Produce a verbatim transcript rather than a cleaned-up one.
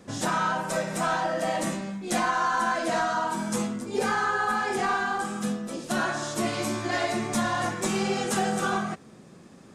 Schafe fallen, ja, ja, ja, ja. Ich wasch nicht länger diese Socken.